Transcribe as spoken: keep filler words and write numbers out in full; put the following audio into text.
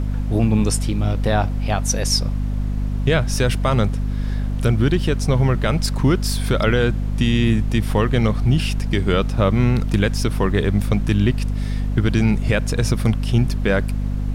rund um das Thema der Herzesser. Ja, sehr spannend. Dann würde ich jetzt noch einmal ganz kurz für alle, die die Folge noch nicht gehört haben, die letzte Folge eben von Delikt über den Herzesser von Kindberg